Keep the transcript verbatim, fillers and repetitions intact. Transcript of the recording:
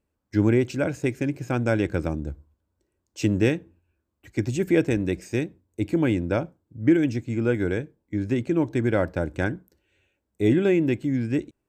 Cumhuriyetçiler seksen iki sandalye kazandı. Çin'de tüketici fiyat endeksi Ekim ayında bir önceki yıla göre yüzde iki virgül bir artarken Eylül ayındaki yüzde